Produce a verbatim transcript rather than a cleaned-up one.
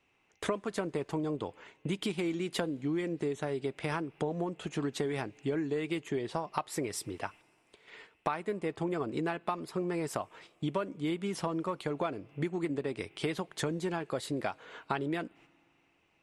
트럼프 전 대통령도 니키 헤일리 전 유엔 대사에게 패한 버몬트주를 제외한 열네 개 주에서 압승했습니다. 바이든 대통령은 이날 밤 성명에서 이번 예비선거 결과는 미국인들에게 계속 전진할 것인가 아니면